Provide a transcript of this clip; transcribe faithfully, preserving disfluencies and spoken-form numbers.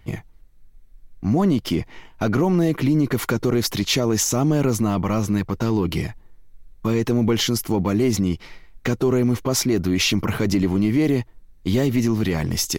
Моники — огромная клиника, в которой встречалась самая разнообразная патология. Поэтому большинство болезней, которые мы в последующем проходили в универе, я видел в реальности.